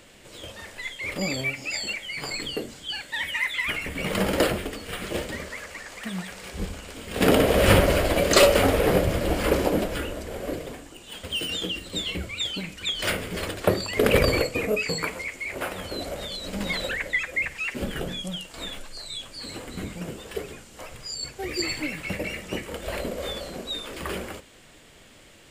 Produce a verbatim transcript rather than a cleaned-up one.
Ось.